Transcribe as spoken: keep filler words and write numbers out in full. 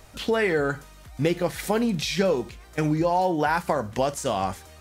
player make a funny joke and we all laugh our butts off,